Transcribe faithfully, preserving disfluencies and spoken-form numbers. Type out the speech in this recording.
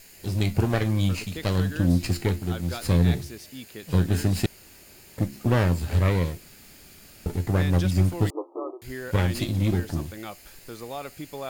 z nejpromarnějších talentů české hudební scény. Myslím si, u vás hraje, jak vám nabízím v rámci indie rocku.